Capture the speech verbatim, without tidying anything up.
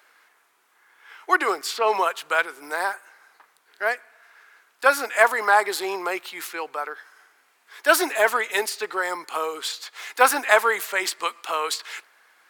We're doing so much better than that, right? Doesn't every magazine make you feel better? Doesn't every Instagram post, doesn't every Facebook post